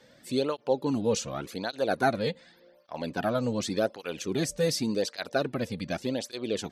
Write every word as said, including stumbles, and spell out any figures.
Cielo poco nuboso. Al final de la tarde aumentará la nubosidad por el sureste sin descartar precipitaciones débiles o